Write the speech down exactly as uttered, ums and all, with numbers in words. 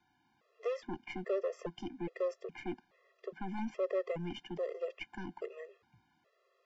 This would trigger the circuit breakers to trip to prevent further damage to the electrical equipment.